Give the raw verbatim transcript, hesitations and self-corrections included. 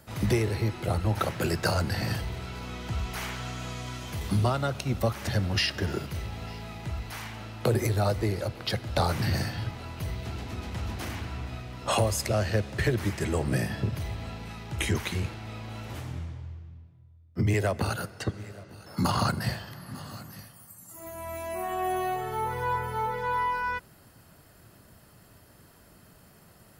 दे रहे प्राणों का बलिदान है। माना कि वक्त है मुश्किल, पर इरादे अब चट्टान है। हौसला है फिर भी दिलों में, क्योंकि मेरा भारत महान है।